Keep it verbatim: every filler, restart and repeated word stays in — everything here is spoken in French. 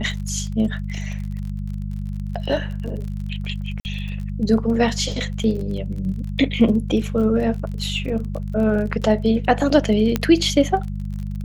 convertir, euh, de convertir tes, tes followers sur euh, que t'avais. Attends, toi, t'avais Twitch, c'est ça?